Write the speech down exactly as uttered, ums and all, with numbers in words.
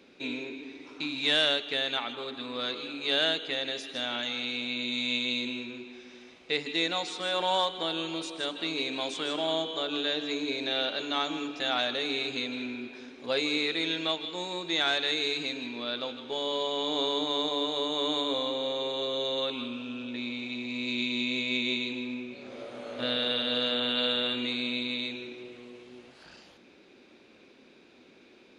إياك نعبد وإياك نستعين اهدنا الصراط المستقيم صراط الذين أنعمت عليهم غير المغضوب عليهم ولا الضالين آمين